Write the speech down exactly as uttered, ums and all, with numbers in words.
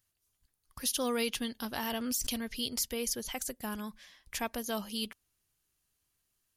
Crystal arrangement of atoms can repeat in space with hexagonal trapezohedral